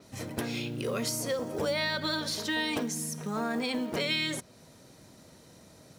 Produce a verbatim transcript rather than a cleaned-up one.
Your silk web of strings spun in biz.